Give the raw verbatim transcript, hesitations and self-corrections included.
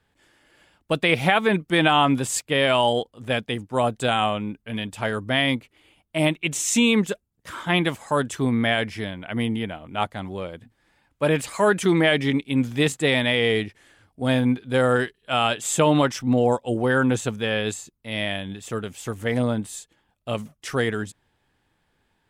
But they haven't been on the scale that they've brought down an entire bank. And it seemed kind of hard to imagine. I mean, you know, knock on wood. But it's hard to imagine in this day and age when there's uh, so much more awareness of this and sort of surveillance of traders.